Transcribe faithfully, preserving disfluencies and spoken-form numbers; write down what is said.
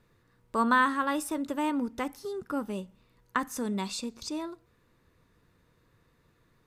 Pomáhala jsem tvému tatínkovi a co našetřil?